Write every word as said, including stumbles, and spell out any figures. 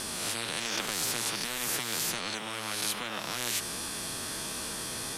things that in my mind just went like